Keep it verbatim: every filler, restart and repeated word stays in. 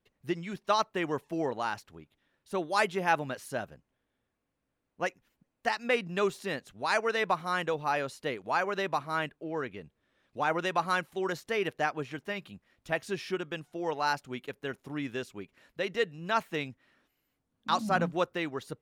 than you thought they were four last week. So why'd you have them at seven? Like, that made no sense. Why were they behind Ohio State? Why were they behind Oregon? Why were they behind Florida State if that was your thinking? Texas should have been four last week if they're three this week. They did nothing outside of what they were